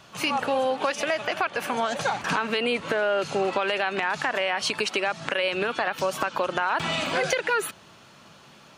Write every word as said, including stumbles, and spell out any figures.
Țin cu coșulete, foarte frumos. Am venit cu colega mea care a și câștigat premiul care a fost acordat. Încercăm să